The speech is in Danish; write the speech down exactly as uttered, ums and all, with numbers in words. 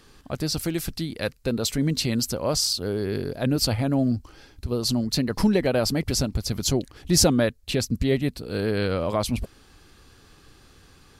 Og det er selvfølgelig fordi, at den der streamingtjeneste også øh, er nødt til at have nogle, du ved, sådan nogle ting, der kun ligger der, som ikke bliver sendt på T V to. Ligesom at Kirsten Birgit øh, og Rasmus